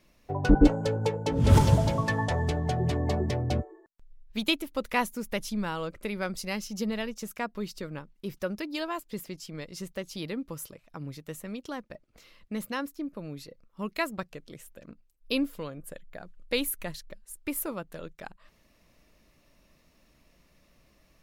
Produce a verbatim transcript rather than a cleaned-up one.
Vítejte v podcastu Stačí málo, který vám přináší Generali Česká pojišťovna. I v tomto díle vás přesvědčíme, že stačí jeden poslech a můžete se mít lépe. Dnes nám s tím pomůže holka s bucketlistem, influencerka, pejskařka, spisovatelka,